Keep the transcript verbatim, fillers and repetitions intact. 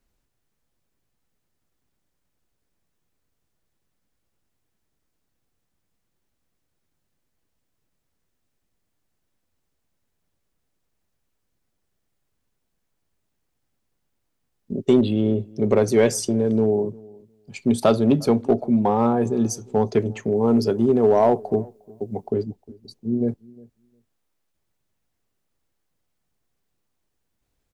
Entendi. No Brasil é assim, né? No, acho que nos Estados Unidos é um pouco mais, né? Eles vão ter vinte e um anos ali, né? O álcool, alguma coisa, uma coisa assim, né?